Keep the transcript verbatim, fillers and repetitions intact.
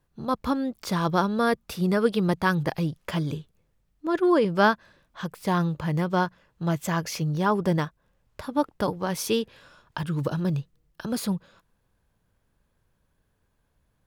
ꯃꯐꯝ ꯆꯥꯕ ꯑꯃ ꯊꯤꯅꯕꯒꯤ ꯃꯇꯥꯡꯗ ꯑꯩ ꯈꯜꯂꯤ, ꯃꯔꯨꯑꯣꯏꯕ ꯍꯛꯆꯥꯡ ꯐꯅꯕ ꯃꯆꯥꯛꯁꯤꯡ ꯌꯥꯎꯗꯅ ꯊꯕꯛ ꯇꯧꯕ ꯑꯁꯤ ꯑꯔꯨꯕ ꯑꯃꯅꯤ, ꯑꯃꯁꯨꯡ